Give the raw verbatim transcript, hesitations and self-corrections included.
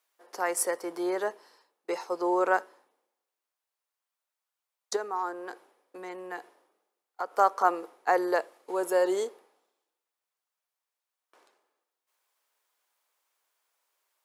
تايسة تدير بحضور جمع من الطاقم الوزاري